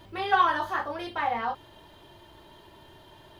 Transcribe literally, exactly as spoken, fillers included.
ไม่รอแล้วค่ะต้องรีบไปแล้ว